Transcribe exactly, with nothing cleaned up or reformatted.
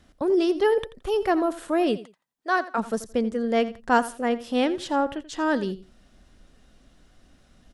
Only don't think I'm afraid. Not of a spindle-legged cuss like him, shouted Charlie.